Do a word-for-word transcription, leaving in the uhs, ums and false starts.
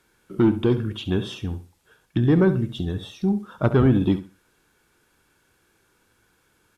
d'agglutination. L'hémagglutination a permis de découvrir